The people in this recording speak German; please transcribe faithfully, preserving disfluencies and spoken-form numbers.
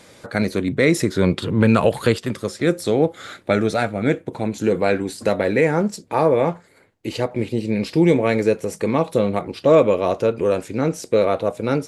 kann ich so die Basics und bin da auch recht interessiert so, weil du es einfach mitbekommst, weil du es dabei lernst. Aber ich habe mich nicht in ein Studium reingesetzt, das gemacht, sondern habe einen Steuerberater oder einen Finanzberater, Finanz